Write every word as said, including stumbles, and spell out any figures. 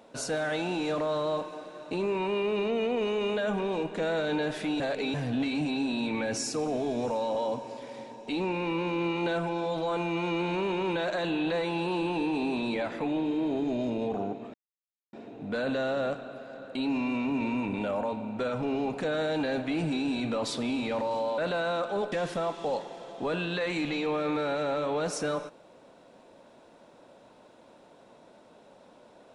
سعيرا إنه كان في أهله مسرورا إنه ظن أن لن يحور بلى إن ربه كان به بصيرا فلا أشفق والليل وما وسق